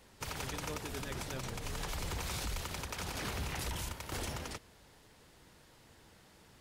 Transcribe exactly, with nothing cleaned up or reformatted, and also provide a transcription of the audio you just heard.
We can go to the next level.